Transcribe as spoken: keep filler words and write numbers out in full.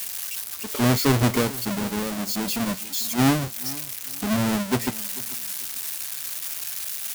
The closer he gets to the realization of his dream, the more difficult